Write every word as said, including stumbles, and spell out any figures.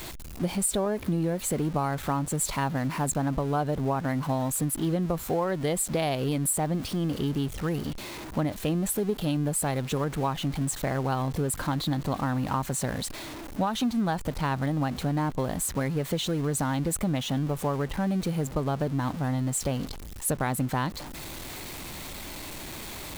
The historic New York City bar Fraunces Tavern has been a beloved watering hole since even before this day in seventeen eighty-three, when it famously became the site of George Washington's farewell to his Continental Army officers. Washington left the tavern and went to Annapolis, where he officially resigned his commission before returning to his beloved Mount Vernon estate. Surprising fact?